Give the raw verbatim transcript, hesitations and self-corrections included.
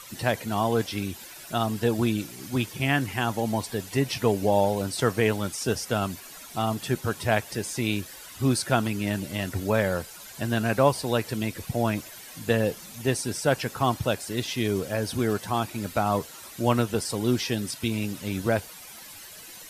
technology um, that we we can have almost a digital wall and surveillance system um, to protect, to see who's coming in and where. And then I'd also like to make a point that this is such a complex issue, as we were talking about one of the solutions being a ref